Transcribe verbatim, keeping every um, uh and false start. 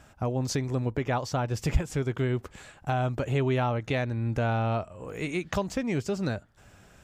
Uh, once England were big outsiders to get through the group. Um, but here we are again, and uh, it, it continues, doesn't it?